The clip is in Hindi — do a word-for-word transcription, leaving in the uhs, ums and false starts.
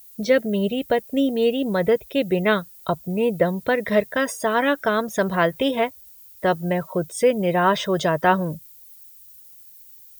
जब मेरी पत्नी मेरी मदद के बिना अपने दम पर घर का सारा काम संभालती है, तब मैं खुद से निराश हो जाता हूँ।